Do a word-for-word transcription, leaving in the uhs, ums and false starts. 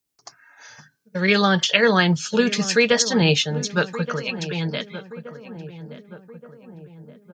The relaunched airline flew to three destinations, but quickly expanded.